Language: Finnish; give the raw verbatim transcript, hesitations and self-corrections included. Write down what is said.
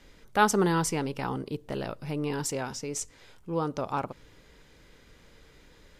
Tämä on sellainen asia, mikä on itselle hengen asia, siis luontoarvo.